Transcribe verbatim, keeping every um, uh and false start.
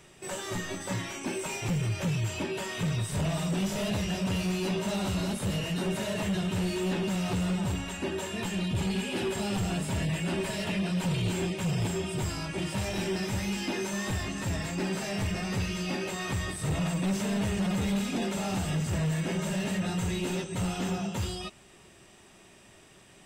स्वामी शरणमय्यप्पा शरणं शरणमय्यप्पा शरणमय्यप्पा शरणं शरणमय्यप्पा स्वामी शरणमय्यप्पा शरणं शरणमय्यप्पा स्वामी शरणमय्यप्पा शरणं शरणमय्यप्पा